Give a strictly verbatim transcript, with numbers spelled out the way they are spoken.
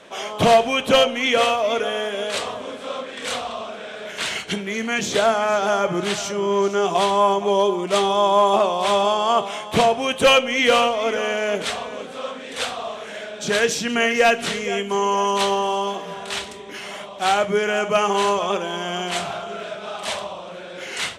تابوتو میاره نیمه شب روشونه ها مولا تابوتو میاره چشم یتیما ابر بهاره